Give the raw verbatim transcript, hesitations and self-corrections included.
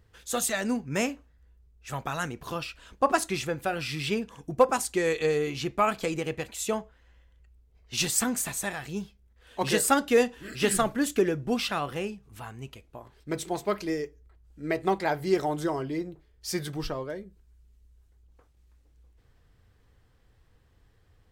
Ça, c'est à nous, mais je vais en parler à mes proches. Pas parce que je vais me faire juger ou pas parce que euh, j'ai peur qu'il y ait des répercussions. Je sens que ça sert à rien. Okay. Je sens que je sens plus que le bouche à oreille va amener quelque part. Mais tu penses pas que les maintenant que la vie est rendue en ligne, c'est du bouche à oreille?